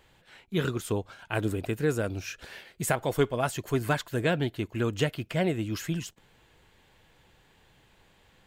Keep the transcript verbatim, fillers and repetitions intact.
E regressou há noventa e três anos. E sabe qual foi o palácio que foi de Vasco da Gama e que acolheu Jackie Kennedy e os filhos?